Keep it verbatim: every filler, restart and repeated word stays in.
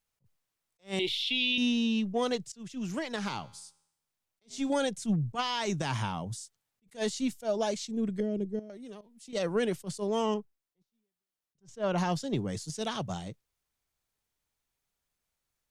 And she wanted to, she was renting a house. And she wanted to buy the house because she felt like she knew the girl and the girl, you know, she had rented for so long to sell the house anyway. So said, I'll buy it.